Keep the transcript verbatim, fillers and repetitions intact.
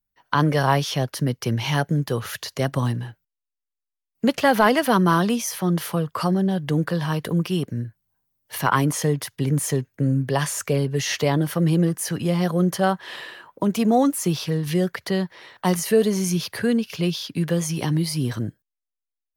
angereichert mit dem herben Duft der Bäume. Mittlerweile war Marlies von vollkommener Dunkelheit umgeben. Vereinzelt blinzelten blassgelbe Sterne vom Himmel zu ihr herunter, und die Mondsichel wirkte, als würde sie sich königlich über sie amüsieren.